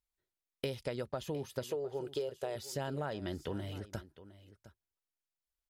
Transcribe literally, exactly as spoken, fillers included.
ehkä jopa suusta suuhun kiertäessään laimentuneilta.